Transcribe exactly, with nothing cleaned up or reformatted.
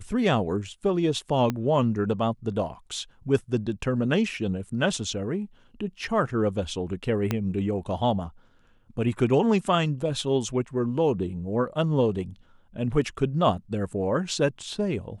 three hours Phileas Fogg wandered about the docks, with the determination, if necessary, to charter a vessel to carry him to Yokohama. But he could only find vessels which were loading or unloading, and which could not, therefore, set sail.